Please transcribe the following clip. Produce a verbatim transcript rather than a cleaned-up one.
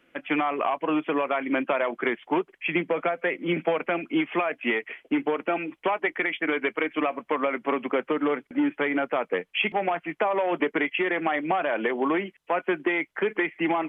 național a produselor alimentare au crescut și, din păcate, importăm inflație. Importăm toate creșterile de prețuri la producătorilor din străinătate. Și vom asista la o depreciere mai mare a leului față de cât estima în